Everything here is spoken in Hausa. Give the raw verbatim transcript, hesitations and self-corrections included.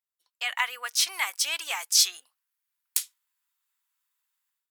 'yar arewacin Najeriya ce.